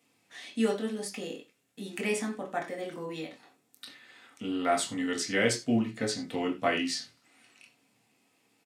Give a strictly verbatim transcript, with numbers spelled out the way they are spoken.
y otros los que ingresan por parte del gobierno. Las universidades públicas en todo el país